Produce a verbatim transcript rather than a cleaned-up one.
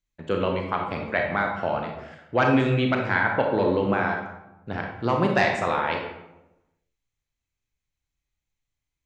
จนเรามีความแข็งแกร่งมากพอเนี่ยวันหนึ่งมีปัญหาตกหล่นลงมานะฮะเราไม่แตกสลาย